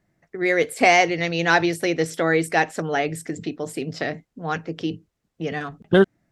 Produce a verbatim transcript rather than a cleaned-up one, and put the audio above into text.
rear its head. And I mean, obviously the story's got some legs because people seem to want to keep, you know. There's